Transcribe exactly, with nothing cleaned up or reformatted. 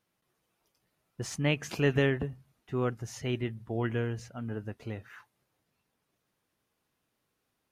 The snake slithered toward the shaded boulders under the cliff.